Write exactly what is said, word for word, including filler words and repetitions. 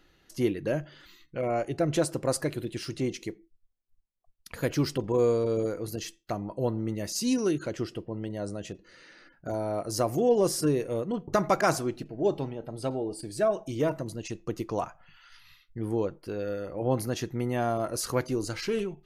постели, да, и там часто проскакивают эти шутеечки. Хочу, чтобы, значит, там он меня силой, хочу, чтобы он меня, значит, за волосы. Ну, там показывают, типа, вот он меня там за волосы взял, и я там, значит, потекла. Вот. Он, значит, меня схватил за шею,